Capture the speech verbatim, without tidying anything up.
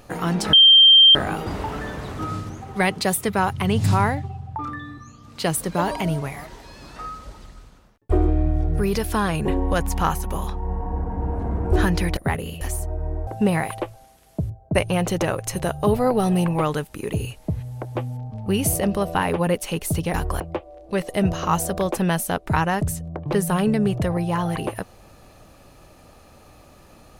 on Turo. Rent just about any car, just about anywhere. Redefine what's possible. Hunter Ready. Merit. The antidote to the overwhelming world of beauty. We simplify what it takes to get ugly with impossible to mess up products designed to meet the reality of